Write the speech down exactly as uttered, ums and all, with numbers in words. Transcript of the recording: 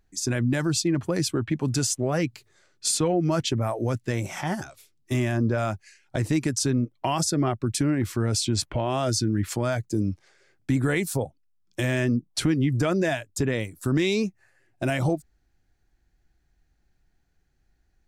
And I've never seen a place where people dislike so much about what they have. And uh, I think it's an awesome opportunity for us to just pause and reflect and be grateful. And Twin, you've done that today for me. And I hope